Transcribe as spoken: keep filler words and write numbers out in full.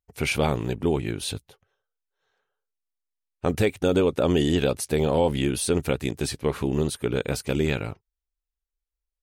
försvann i blåljuset. Han tecknade åt Amir att stänga av ljusen för att inte situationen skulle eskalera.